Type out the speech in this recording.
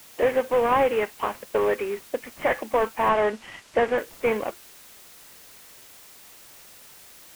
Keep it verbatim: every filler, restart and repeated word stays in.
there's a variety of possibilities, but the checkerboard pattern doesn't seem